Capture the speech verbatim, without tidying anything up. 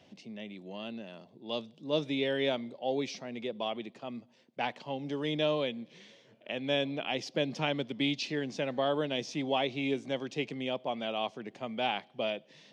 nineteen ninety-one. Uh, love love the area. I'm always trying to get Bobby to come back home to Reno, and and then I spend time at the beach here in Santa Barbara, and I see why he has never taken me up on that offer to come back. But